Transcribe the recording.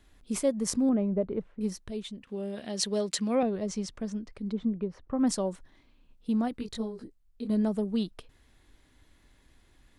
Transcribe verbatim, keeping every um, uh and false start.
He said this morning that if his patient were as well tomorrow as his present condition gives promise of, he might be told in another week.